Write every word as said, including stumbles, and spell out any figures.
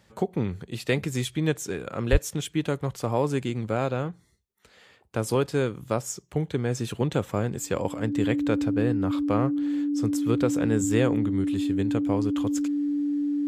gucken. Ich denke, sie spielen jetzt am letzten Spieltag noch zu Hause gegen Werder. Da sollte was punktemäßig runterfallen, ist ja auch ein direkter Tabellennachbar. Sonst wird das eine sehr ungemütliche Winterpause trotz